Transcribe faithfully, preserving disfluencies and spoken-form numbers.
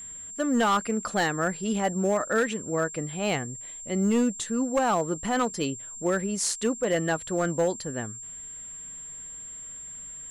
Them knock and clamor, he had more urgent work in hand, and knew too well the penalty were he stupid enough to unbolt to them.